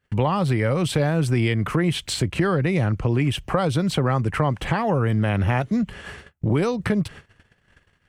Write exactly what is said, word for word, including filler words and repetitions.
Blasio says the increased security and police presence around the Trump Tower in Manhattan will continue.